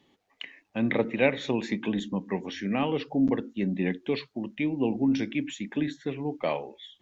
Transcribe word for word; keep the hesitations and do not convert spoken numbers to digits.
En retirar-se del ciclisme professional es convertí en director esportiu d'alguns equips ciclistes locals.